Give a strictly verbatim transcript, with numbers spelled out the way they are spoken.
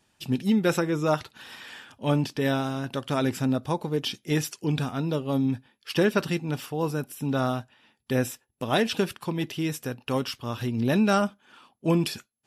mit ihm besser gesagt. Und der Doktor Alexander Paukovic ist unter anderem stellvertretender Vorsitzender des Breitschriftkomitees der deutschsprachigen Länder und